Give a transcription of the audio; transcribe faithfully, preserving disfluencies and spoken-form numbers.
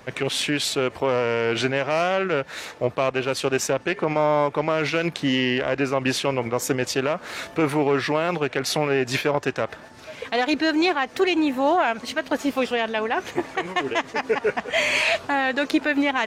Un cursus euh, général, on part déjà sur des C A P. Comment, comment un jeune qui a des ambitions donc, dans ces métiers-là peut vous rejoindre? Quelles sont les différentes étapes? Alors, il peut venir à tous les niveaux. Je ne sais pas trop s'il faut que je regarde là ou là. euh, donc, il peut venir à